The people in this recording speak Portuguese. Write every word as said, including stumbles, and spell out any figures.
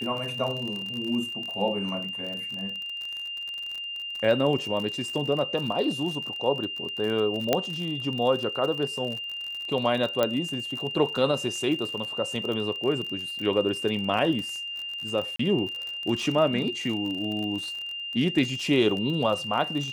finalmente dar um, um uso pro cobre no Minecraft, né? É, não, ultimamente eles estão dando até mais uso pro cobre, pô. Tem um monte de, de mod, a cada versão que o Mine atualiza, eles ficam trocando as receitas pra não ficar sempre a mesma coisa, para os jogadores terem mais desafio. Ultimamente, o- os itens de Tier um, as máquinas de